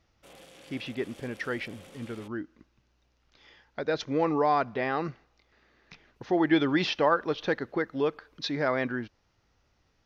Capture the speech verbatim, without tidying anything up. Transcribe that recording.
Keeps you getting penetration into the root. All right, that's one rod down. Before we do the restart, let's take a quick look and see how Andrew's